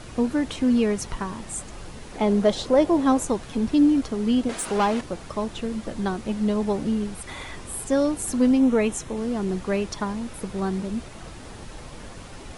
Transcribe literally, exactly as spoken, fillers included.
Over two years passed, and the Schlegel household continued to lead its life with cultured but not ignoble ease, still swimming gracefully on the grey tides of London.